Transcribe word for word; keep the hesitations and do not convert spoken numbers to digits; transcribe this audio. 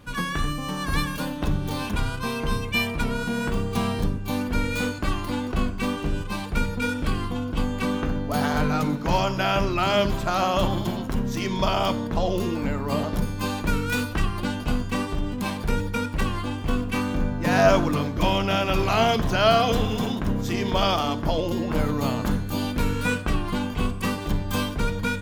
Well, I'm going down Limetown, see my pony run. Yeah, well, I'm going down to Limetown, see my pony run.